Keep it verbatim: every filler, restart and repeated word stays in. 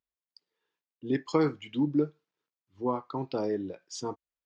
L'épreuve de double voit quant à elle s'imposer